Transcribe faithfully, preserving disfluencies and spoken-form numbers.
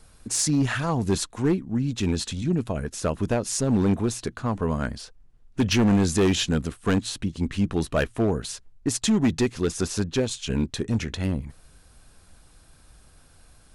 see how this great region is to unify itself without some linguistic compromise. The Germanization of the French-speaking peoples by force is too ridiculous a suggestion to entertain.